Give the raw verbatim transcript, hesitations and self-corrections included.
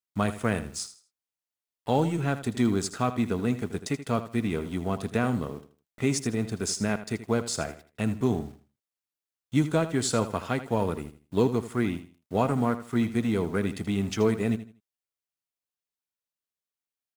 My friends, all you have to do is copy the link of the TikTok video you want to download, paste it into the SnapTik website, and boom! You've got yourself a high-quality, logo-free, watermark-free video ready to be enjoyed any